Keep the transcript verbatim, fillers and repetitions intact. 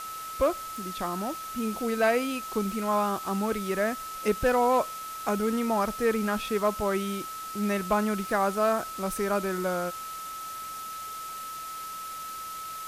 diciamo, in cui lei continuava a morire e però ad ogni morte rinasceva poi nel bagno di casa la sera del